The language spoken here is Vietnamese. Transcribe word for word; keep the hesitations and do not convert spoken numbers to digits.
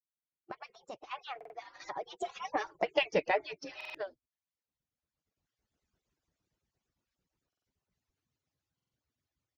Bác bác khen trẻ cá nhà ở Nha Trang hả? Bác khen trẻ cá Nha Trang rồi.